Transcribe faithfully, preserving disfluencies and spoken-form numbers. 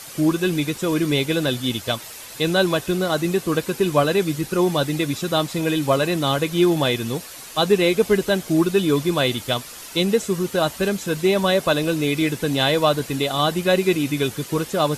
കൂടുതൽ മികച്ച ഒരു മേഖല നൽകിയിരിക്കാം. എന്നാൽ മറ്റൊന്ന് അതിന്റെ തുടക്കത്തിൽ വളരെ വിചിത്രവും അതിന്റെ വിശദാംശങ്ങളിൽ വളരെ നാടകീയവുമായിരുന്നു. അത് രേഖപ്പെടുത്താൻ കൂടുതൽ യോഗ്യമായിരിക്കാം. എന്റെ സുഹൃത്ത് അത്തരം ശ്രദ്ധേയമായ ഫലങ്ങൾ നേടിയെടുത്ത ന്യായവാദത്തിന്റെ ആധികാരിക രീതികൾക്ക് കുറച്ച് അവസരം